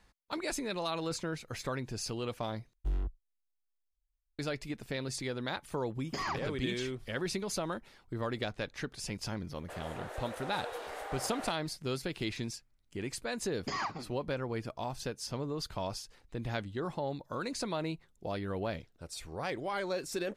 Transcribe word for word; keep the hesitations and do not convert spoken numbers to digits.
I'm guessing that a lot of listeners are starting to solidify. We like to get the families together, Matt, for a week at yeah, the we beach do. every single summer. We've already got that trip to Saint Simons on the calendar. Pumped for that. But sometimes those vacations get expensive. So what better way to offset some of those costs than to have your home earning some money while you're away? That's right. Why let it sit empty